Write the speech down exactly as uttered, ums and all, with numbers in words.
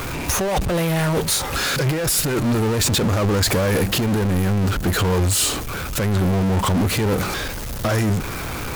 properly out? I guess the, the relationship I have with this guy, it came to an end because things got more and more complicated. I